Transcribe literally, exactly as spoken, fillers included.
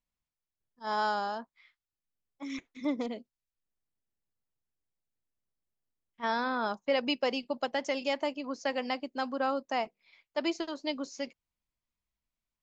हाँ। हाँ, फिर अभी परी को पता चल गया था कि गुस्सा करना कितना बुरा होता है। तभी से उसने गुस्से